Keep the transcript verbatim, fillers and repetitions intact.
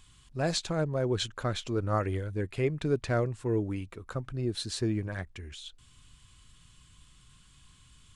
Last time I was at Castellinaria, there came to the town for a week a company of Sicilian actors.